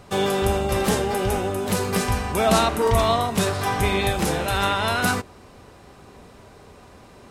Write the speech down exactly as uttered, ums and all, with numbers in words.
Well, I promised him that I